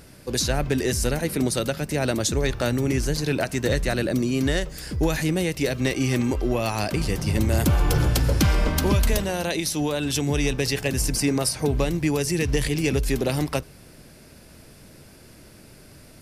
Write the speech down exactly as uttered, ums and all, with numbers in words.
بالشعب بالإسراع في المصادقة على مشروع قانون زجر الاعتداءات على الأمنيين وحماية أبنائهم وعائلاتهم. وكان رئيس الجمهورية الباجي قائد السبسي مصحوبا بوزير الداخلية لطفي براهم قد